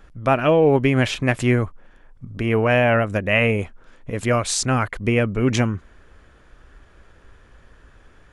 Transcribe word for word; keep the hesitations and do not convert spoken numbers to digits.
But oh, Beamish nephew, beware of the day, if your snark be a boojum.